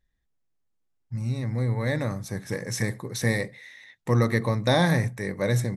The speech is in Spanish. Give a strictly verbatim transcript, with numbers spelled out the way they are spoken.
Y muy bueno. Se, se- se escu- se- por lo que contás, este, parece